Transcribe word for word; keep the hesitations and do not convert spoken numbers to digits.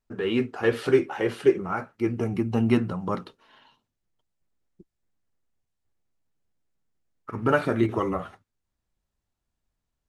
بعيد هيفرق هيفرق معاك جدا جدا جدا برضه. ربنا يخليك والله.